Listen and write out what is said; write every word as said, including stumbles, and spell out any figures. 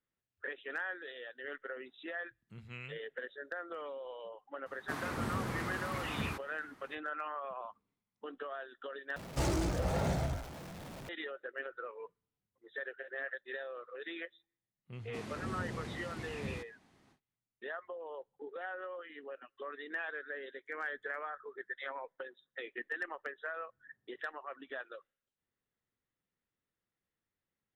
regional, eh, a nivel provincial, uh-huh. eh, presentando, bueno, presentándonos primero y ponen, poniéndonos junto al coordinador, también otro comisario general retirado Rodríguez, uh-huh. eh, ponernos a disposición de, de ambos juzgados y bueno, coordinar el, el esquema de trabajo que teníamos eh, que tenemos pensado y estamos aplicando.